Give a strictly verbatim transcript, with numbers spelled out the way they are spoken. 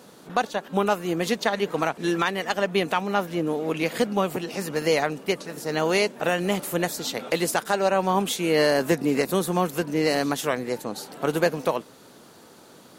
برشا منظمين ما جتش عليكم معناها الاغلبيه نتاع منظمين واللي يخدموا في الحزب هذايا عام ثلاث سنوات رانا نهدفوا نفس الشيء. اللي استقالوا راهو ماهمش ضد نداء تونس وماهمش ضد مشروع نداء تونس. ردوا بالكم تغلط.